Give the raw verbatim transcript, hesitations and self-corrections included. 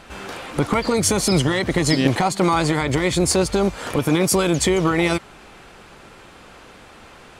The Quicklink system is great because you yeah. can customize your hydration system with an insulated tube or any other